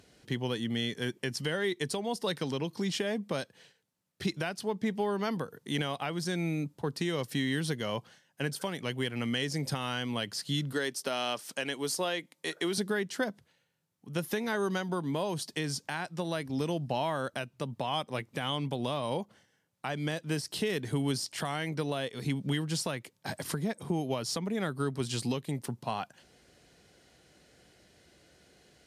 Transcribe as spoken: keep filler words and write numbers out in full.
people that you meet. It, it's very, it's almost like a little cliche, but pe- that's what people remember. You know, I was in Portillo a few years ago, and it's funny, like we had an amazing time, like skied great stuff, and it was like, it, it was a great trip. The thing I remember most is at the like little bar at the bot, like down below, I met this kid who was trying to like, he, we were just like, I forget who it was. Somebody in our group was just looking for pot.